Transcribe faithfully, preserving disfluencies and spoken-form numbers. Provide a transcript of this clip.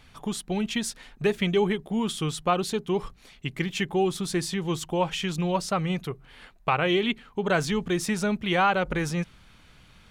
Marcos Pontes defendeu recursos para o setor e criticou os sucessivos cortes no orçamento. Para ele, o Brasil precisa ampliar a presença